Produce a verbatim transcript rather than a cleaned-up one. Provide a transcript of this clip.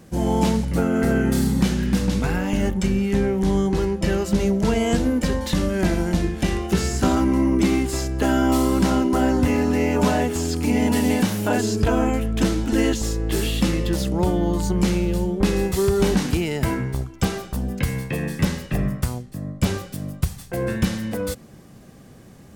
won't burn. My dear woman tells me when to turn. The sun beats down on my lily white skin, and if I start to blister, she just rolls me over again.